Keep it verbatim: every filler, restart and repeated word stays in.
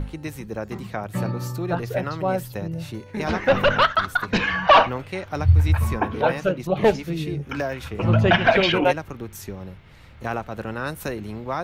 chi desidera dedicarsi allo studio dei fenomeni estetici e alla pratica artistica, nonché all'acquisizione dei metodi specifici della ricerca e della produzione, e alla padronanza dei linguaggi